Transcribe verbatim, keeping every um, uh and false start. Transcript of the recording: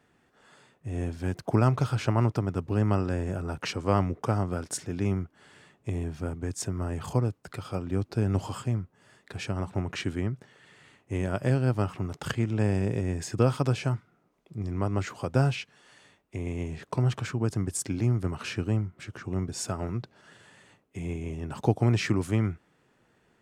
ואת כולם ככה שמענו אותם מדברים על, על ההקשבה העמוקה ועל צלילים, ובעצם היכולת ככה להיות נוכחים כאשר אנחנו מקשיבים. הערב אנחנו נתחיל סדרה חדשה, נלמד משהו חדש, כל מה שקשור בעצם בצלילים ומכשירים שקשורים בסאונד. נחקור כל מיני שילובים